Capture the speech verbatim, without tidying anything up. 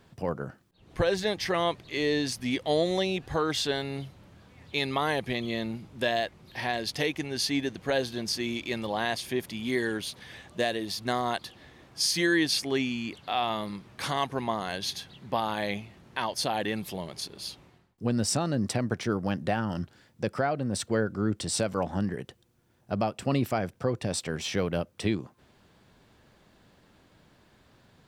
Porter. President Trump is the only person, in my opinion, that has taken the seat of the presidency in the last fifty years that is not seriously um, compromised by outside influences. When the sun and temperature went down, the crowd in the square grew to several hundred. About twenty-five protesters showed up, too.